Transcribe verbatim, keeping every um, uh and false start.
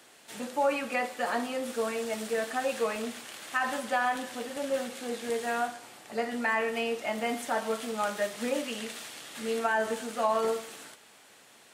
Before you get the onions going and get a curry going, have this done, put it in the refrigerator, let it marinate, and then start working on the gravy. Meanwhile, this is all